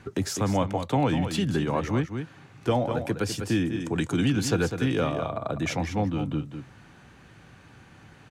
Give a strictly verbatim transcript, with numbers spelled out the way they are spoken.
extrêmement important et utile d'ailleurs à jouer dans la capacité pour l'économie de s'adapter à, à des changements de... de, de